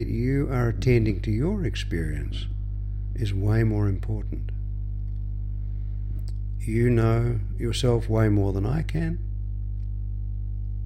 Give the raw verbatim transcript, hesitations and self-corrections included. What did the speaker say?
that you are attending to your experience is way more important. You know yourself way more than I can.